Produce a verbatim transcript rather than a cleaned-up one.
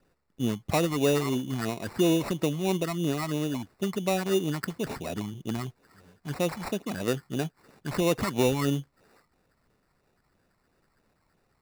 you know, part of the way, you know, I feel something warm, but I'm, you know, I don't really think about it, you know, because we're sweating, you know. And so it's just like, whatever, you know. And so I kept rolling.